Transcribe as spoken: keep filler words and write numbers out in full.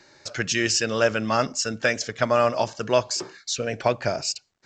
produce in eleven months. And thanks for coming on Off the Blocks Swimming Podcast.